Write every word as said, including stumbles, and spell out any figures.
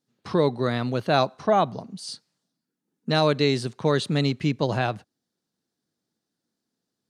program without problems. Nowadays, of course, many people have